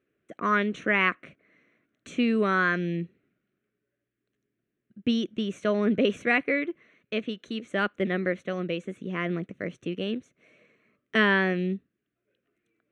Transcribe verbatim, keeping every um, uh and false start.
on track to um, beat the stolen base record if he keeps up the number of stolen bases he had in like the first two games. Um,